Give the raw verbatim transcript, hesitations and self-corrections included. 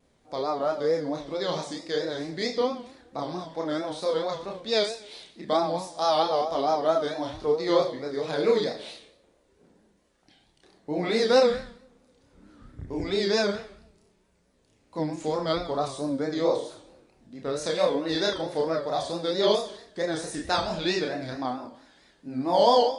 palabra de nuestro Dios. Así que les invito, vamos a ponernos sobre nuestros pies y vamos a la palabra de nuestro Dios. Vive Dios, aleluya. Un líder, un líder conforme al corazón de Dios. Dice el Señor, un líder conforme al corazón de Dios, que necesitamos líderes, mis hermanos. No